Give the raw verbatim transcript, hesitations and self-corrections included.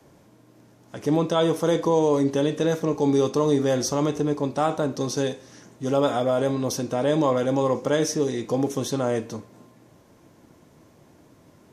Aquí en Montreal yo ofrezco internet y teléfono con Videotron y Bell. Solamente me contacta, entonces yo le hablaremos, nos sentaremos, hablaremos de los precios y cómo funciona esto.